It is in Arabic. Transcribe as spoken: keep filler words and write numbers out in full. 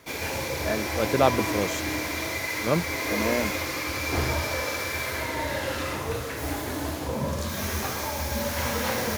وهتلعب بالفراشه. تمام تمام.